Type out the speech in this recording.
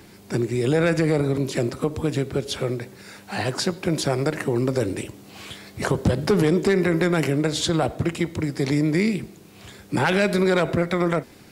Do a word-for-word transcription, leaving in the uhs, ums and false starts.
దానికి ఇళయరాజా గారి గురించి ఎంత గొప్పగా చెప్పారు చూడండి. ఆ యాక్సెప్టెన్స్ అందరికీ ఉండదండి. ఇక పెద్ద వింత ఏంటంటే నాకు ఇండస్ట్రీలో అప్పటికి ఇప్పటికి తెలియంది, నాగార్జున గారు అప్పుడెట్టన్నాడు,